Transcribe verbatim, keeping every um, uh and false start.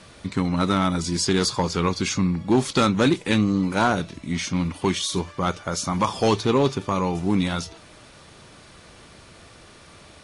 که اومدن از یه سری از خاطراتشون گفتن، ولی انقدر ایشون خوش صحبت هستن و خاطرات فراوانی از